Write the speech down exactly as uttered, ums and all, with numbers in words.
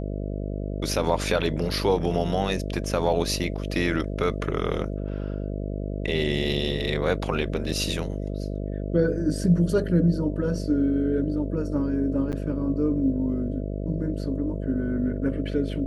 faut savoir faire les bons choix au bon moment et peut-être savoir aussi écouter le peuple euh, et ouais, prendre les bonnes décisions. Bah, c'est pour ça que la mise en place, euh, la mise en place d'un ré- d'un référendum ou, euh, ou même tout simplement que le- le- la population